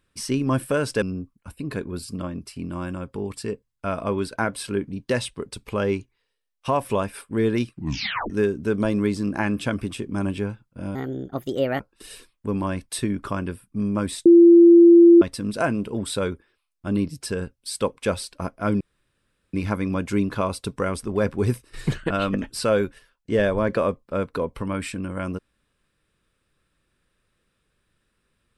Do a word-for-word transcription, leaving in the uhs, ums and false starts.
See, my first, um, I think it was ninety-nine I bought it. Uh, I was absolutely desperate to play Half-Life, really. The the main reason, and Championship Manager. Uh, um, of the era. Were my two kind of most items. And also, I needed to stop just uh, only having my Dreamcast to browse the web with. Um, so, yeah, well, I got a, I've got a promotion around the